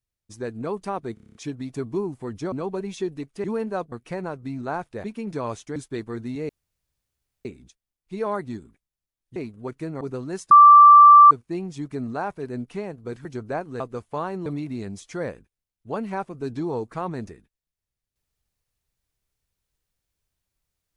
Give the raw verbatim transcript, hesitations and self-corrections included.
that no topic should be taboo for Joe. Nobody should dictate you end up or cannot be laughed at. Speaking to Australian newspaper The Age, he argued, what can or with a list of things you can laugh at and can't, but heard of that list out the fine comedian's tread. One half of the duo commented,